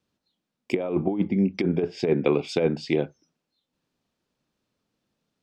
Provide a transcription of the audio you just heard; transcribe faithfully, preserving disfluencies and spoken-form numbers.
que al buit incandescent de l'essència.